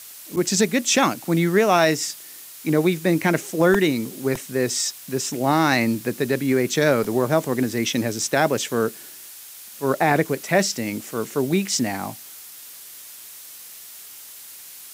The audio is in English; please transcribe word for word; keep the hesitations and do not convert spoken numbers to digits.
which is a good chunk when you realize, you know, we've been kind of flirting with this this line that the W H O, the World Health Organization, has established for for adequate testing for, for weeks now.